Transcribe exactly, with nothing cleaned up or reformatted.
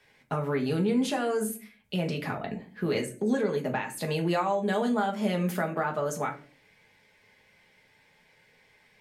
of reunion shows, Andy Cohen, who is literally the best. I mean, we all know and love him from Bravo's Walk.